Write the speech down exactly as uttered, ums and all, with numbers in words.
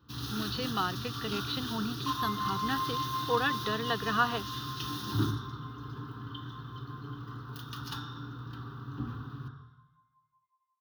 मुझे market correction होने की संभावना से थोड़ा डर लग रहा है।